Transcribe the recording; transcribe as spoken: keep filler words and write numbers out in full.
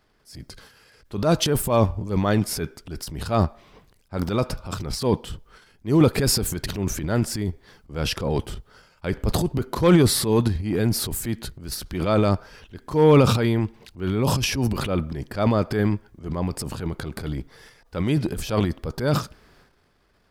תודעת שפע ומיינדסט לצמיחה, הגדלת הכנסות, ניהול הכסף ותכנון פיננסי והשקעות. ההתפתחות בכל יסוד היא אינסופית וספירלה לכל החיים, וללא חשוב בכלל בני כמה אתם ומה מצבכם הכלכלי. תמיד אפשר להתפתח